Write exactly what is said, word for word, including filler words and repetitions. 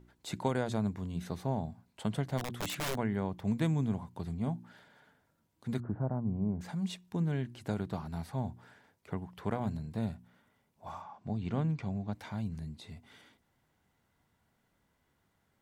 직거래하자는 분이 있어서 전철 타고 두 시간 걸려 동대문으로 갔거든요. 근데 그 사람이 삼십 분을 기다려도 안 와서 결국 돌아왔는데 와, 뭐 이런 경우가 다 있는지.